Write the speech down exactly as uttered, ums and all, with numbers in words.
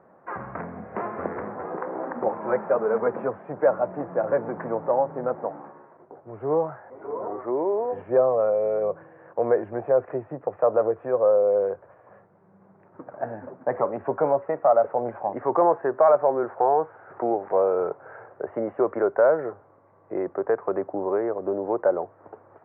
Bon, c'est vrai que faire de la voiture super rapide, c'est un rêve depuis longtemps, c'est maintenant. Bonjour. Bonjour. Je viens, euh, on je me suis inscrit ici pour faire de la voiture... Euh... Euh, D'accord, mais il faut commencer par la Formule France. Il faut commencer par la Formule France pour euh, s'initier au pilotage et peut-être découvrir de nouveaux talents.